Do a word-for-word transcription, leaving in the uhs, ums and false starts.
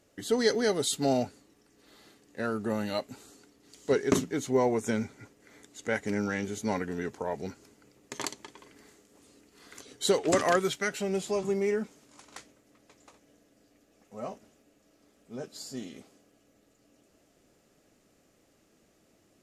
So we we have a small error going up, but it's it's well within specking in range. It's not going to be a problem. So what are the specs on this lovely meter? Well, let's see.